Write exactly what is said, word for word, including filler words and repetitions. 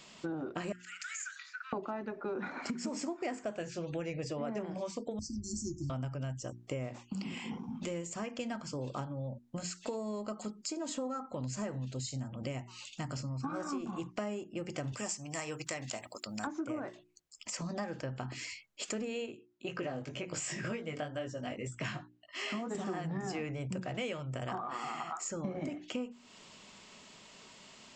うん。あ、やっぱりお買い得。そう、すごく安かったです、そのボーリング場は。でももうそこもそんなスーツがなくなっちゃって。で、最近なんかそう、あの、息子がこっちの小学校の最後の年なので、なんかその友達いっぱい呼びたい、クラスみんな呼びたいみたいなことになって。あ、すごい。そうなるとやっぱ、一人いくらだと結構すごい値段になるじゃないですか。そうですね。さんじゅうにんとかね、呼んだら。そう。で、結